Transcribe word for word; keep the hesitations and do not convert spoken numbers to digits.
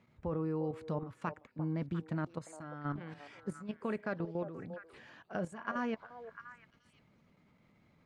podporuju v tom fakt nebýt na to sám. Z několika důvodů. Za A je